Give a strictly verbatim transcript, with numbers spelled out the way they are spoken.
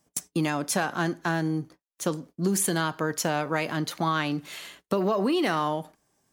you know, to un, un to loosen up or to right untwine. But what we know